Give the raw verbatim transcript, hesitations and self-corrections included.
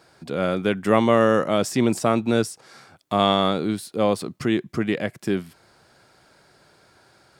Uh, the drummer, uh, Simon Sandnes, uh, who's also pre- pretty active.